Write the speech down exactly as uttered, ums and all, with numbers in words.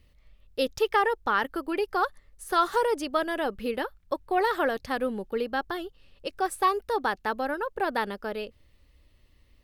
ଏଠିକାର ପାର୍କଗୁଡ଼ିକ ସହର ଜୀବନର ଭିଡ଼ ଓ କୋଳାହଳ ଠାରୁ ମୁକୁଳିବା ପାଇଁ ଏକ ଶାନ୍ତ ବାତାବରଣ ପ୍ରଦାନ କରେ।